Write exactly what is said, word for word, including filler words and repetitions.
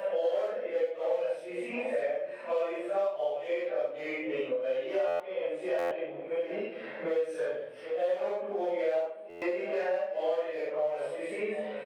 और इलेक्ट्रोमैग्नेटिज्म है और is the object of gate नहीं होता है। ये आपके एनसीईआरटी बुक में भी मेंशन है। एनओ टू हो गया, ये भी क्या है और इलेक्ट्रोमैग्नेटिज्म